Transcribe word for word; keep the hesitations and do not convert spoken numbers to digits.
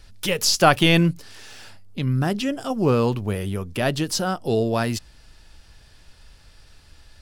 Get stuck in. Imagine a world where your gadgets are always